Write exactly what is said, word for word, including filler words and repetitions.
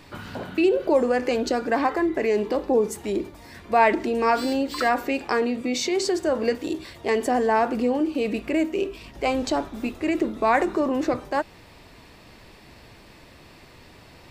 Pin कोडवर त्यांच्या ग्राहकांपर्यंत पोहोचतील. वाढती मागणी, ट्रॅफिक आणि विशेष सवलती यांचा लाभ घेऊन हे विक्रेते त्यांच्या विक्रीत वाढ करू शकतात.